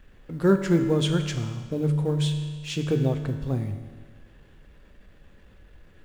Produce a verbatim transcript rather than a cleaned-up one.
Gertrude was her child, and of course she could not complain.